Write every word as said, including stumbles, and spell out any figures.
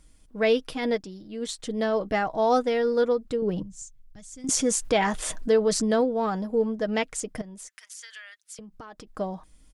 Ray Kennedy used to know about all their little doings, but since his death there was no one whom the Mexicans considered simpatico.